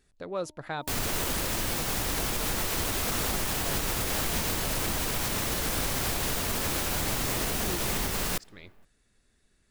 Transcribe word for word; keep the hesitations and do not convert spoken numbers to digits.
There was perhaps... me.